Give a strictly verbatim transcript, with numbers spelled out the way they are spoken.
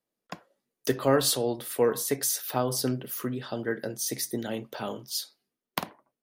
The car sold for six thousand three hundred and sixty nine pounds.